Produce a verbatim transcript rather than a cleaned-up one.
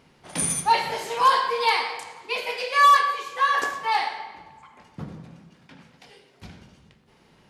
Ви сте животинje! Vi ste divljaci, šta ste?